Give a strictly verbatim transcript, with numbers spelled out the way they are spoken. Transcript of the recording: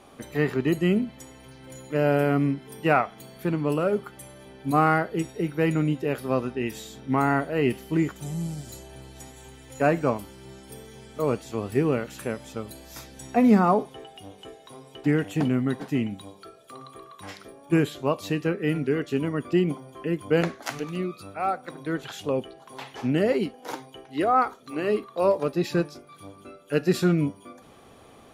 Dan kregen we dit ding. Um, ja, ik vind hem wel leuk. Maar ik, ik weet nog niet echt wat het is. Maar hé, hey, het vliegt. Kijk dan. Oh, het is wel heel erg scherp zo. Anyhow, deurtje nummer tien. Dus, wat zit er in deurtje nummer tien? Ik ben benieuwd. Ah, ik heb het deurtje gesloopt. Nee. Ja, nee. Oh, wat is het? Het is een